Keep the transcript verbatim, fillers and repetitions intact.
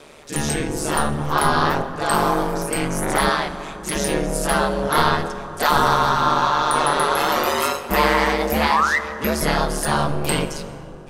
To shoot some hot dogs, it's time to shoot some hot dogs. And catch yourself some meat.